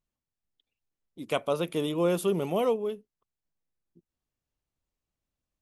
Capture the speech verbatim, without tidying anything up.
Y capaz de que digo eso y me muero, güey.